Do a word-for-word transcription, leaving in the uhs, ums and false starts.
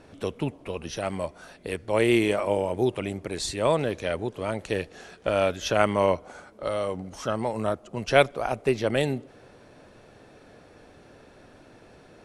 Tutto, diciamo, e poi ho avuto l'impressione che ha avuto anche eh, diciamo, eh, diciamo una, un certo atteggiamento